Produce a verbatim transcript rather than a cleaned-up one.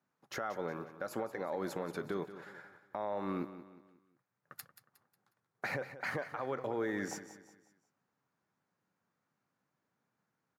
traveling. That's one thing I always wanted to do. Um, I would always